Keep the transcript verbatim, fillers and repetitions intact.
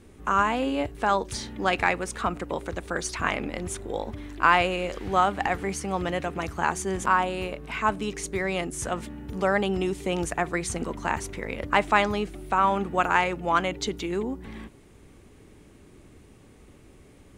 I felt like I was comfortable for the first time in school. I love every single minute of my classes. I have the experience of learning new things every single class period. I finally found what I wanted to do.